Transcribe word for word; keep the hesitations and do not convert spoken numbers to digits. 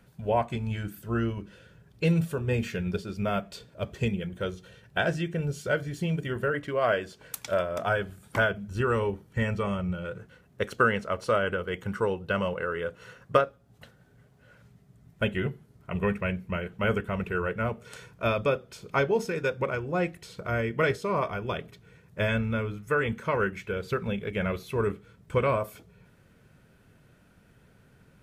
walking you through information. This is not opinion, because as you can, as you've seen with your very two eyes, uh, I've had zero hands-on uh, experience outside of a controlled demo area. But thank you. I'm going to my, my, my other commentary right now. Uh, but I will say that what I liked, I what I saw, I liked. And I was very encouraged. Uh, certainly, again, I was sort of put off